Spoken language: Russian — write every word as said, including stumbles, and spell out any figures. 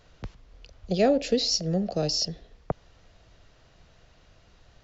я учусь в седьмом классе